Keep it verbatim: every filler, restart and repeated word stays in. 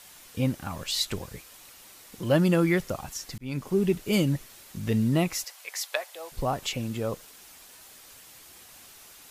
in our story. Let me know your thoughts to be included in the next Expecto Plot Changeo